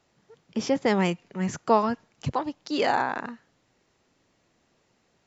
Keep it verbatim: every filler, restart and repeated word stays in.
it's just that my my score cannot make it ah